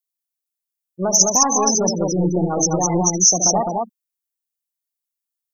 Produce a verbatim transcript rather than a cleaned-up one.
Les cases representen els grans separats